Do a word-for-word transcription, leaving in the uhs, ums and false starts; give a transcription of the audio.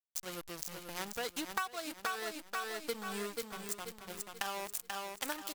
a Disney fan, but you probably, you probably, you probably the news from someplace else, else, and I'm